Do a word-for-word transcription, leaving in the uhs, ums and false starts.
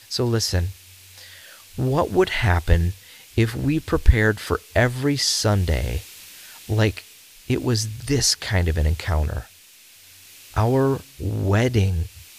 So listen, what would happen if we prepared for every Sunday like it was this kind of an encounter? Our wedding